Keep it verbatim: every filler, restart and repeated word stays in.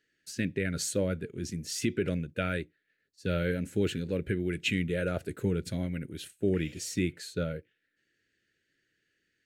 sent down a side that was insipid on the day. So unfortunately, a lot of people would have tuned out after quarter time when it was forty to six. So